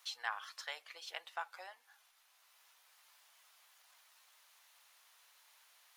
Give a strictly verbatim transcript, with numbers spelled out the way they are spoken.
nachträglich entwackeln?